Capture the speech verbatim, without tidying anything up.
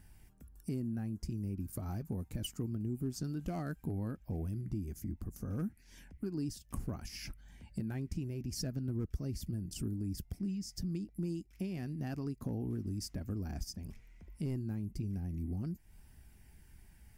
In nineteen eighty-five, Orchestral Maneuvers in the Dark, or O M D if you prefer, released Crush. In nineteen eighty-seven, The Replacements released Pleased to Meet Me, and Natalie Cole released Everlasting. In nineteen ninety-one,